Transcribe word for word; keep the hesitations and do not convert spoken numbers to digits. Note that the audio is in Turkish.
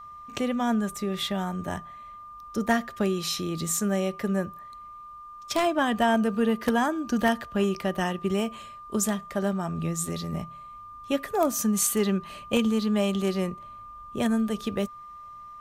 Şiirlerimi anlatıyor şu anda. Dudak payı şiiri Suna Yakın'ın. Çay bardağında bırakılan dudak payı kadar bile uzak kalamam gözlerine. Yakın olsun isterim ellerime ellerin, yanındaki bet